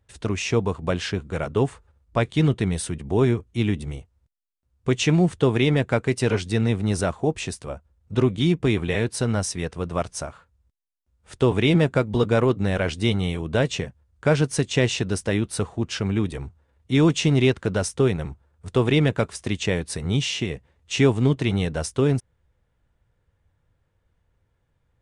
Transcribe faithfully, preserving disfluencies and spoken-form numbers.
в трущобах больших городов, покинутыми судьбою и людьми. Почему в то время, как эти рождены в низах общества, другие появляются на свет во дворцах? В то время как благородное рождение и удача, кажется, чаще достаются худшим людям, и очень редко достойным, в то время как встречаются нищие, чье внутреннее достоинство